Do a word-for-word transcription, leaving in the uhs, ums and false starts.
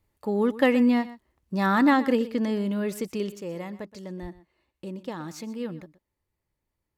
School കഴിഞ്ഞ് ഞാൻ ആഗ്രഹിക്കുന്ന യൂണിവേഴ്സിറ്റിയിൽ ചേരാൻ പറ്റില്ലെന്ന് എനിക്ക് ആശങ്കയുണ്ട്.